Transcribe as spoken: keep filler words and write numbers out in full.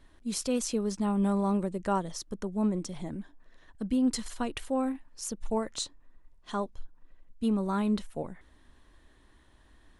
Eustacia was now no longer the goddess, but the woman to him, a being to fight for, support, help, be maligned for.